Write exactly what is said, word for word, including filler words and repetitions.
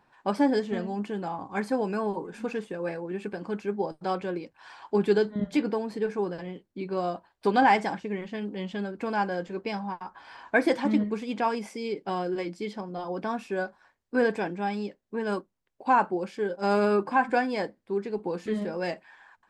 我现在学的是人工智能，而且我没有硕士学位，我就是本科直博到这里。我觉得这个东西就是我的一个，总的来讲是一个人生人生的重大的这个变化，而且它这个不是一朝一夕呃累积成的。我当时为了转专业，为了跨博士呃跨专业读这个博士学位，